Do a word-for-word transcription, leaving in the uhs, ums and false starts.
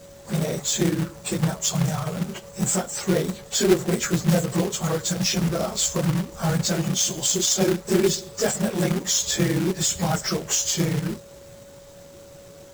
We know two kidnaps on the island, in fact three, two of which was never brought to our attention, but that's from our intelligence sources. So there is definite links to the supply of drugs to